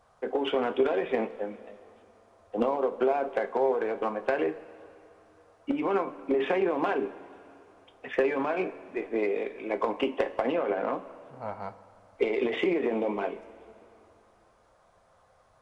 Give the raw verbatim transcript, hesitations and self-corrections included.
recursos naturales en, en, en oro, plata, cobre y otros metales. Y bueno, les ha ido mal. Les ha ido mal desde la conquista española, ¿no? Ajá. Eh, les sigue yendo mal.